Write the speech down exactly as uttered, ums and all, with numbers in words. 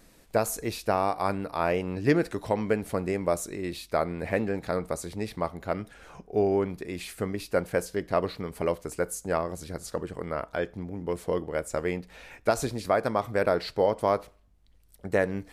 dass ich da an ein Limit gekommen bin von dem, was ich dann handeln kann und was ich nicht machen kann. Und ich für mich dann festgelegt habe, schon im Verlauf des letzten Jahres, ich hatte es glaube ich auch in einer alten Moonball-Folge bereits erwähnt, dass ich nicht weitermachen werde als Sportwart. Denn